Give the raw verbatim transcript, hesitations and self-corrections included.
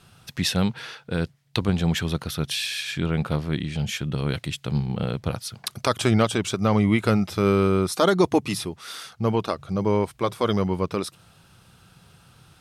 z PiS-em, to będzie musiał zakasać rękawy i wziąć się do jakiejś tam pracy. Tak czy inaczej, przed nami weekend starego popisu. No bo tak, no bo w Platformie Obywatelskiej